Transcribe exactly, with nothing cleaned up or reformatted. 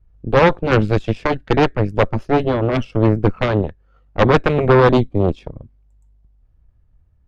Долг наш защищать крепость до последнего нашего издыхания. Об этом и говорить нечего.